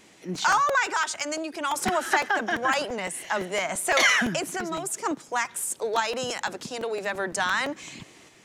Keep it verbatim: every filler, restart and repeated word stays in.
Oh my gosh, and then you can also affect the brightness of this. So it's the most complex lighting of a candle we've ever done.